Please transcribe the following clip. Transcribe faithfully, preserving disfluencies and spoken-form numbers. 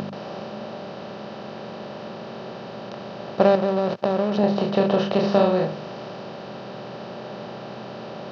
правила осторожности тетушки совы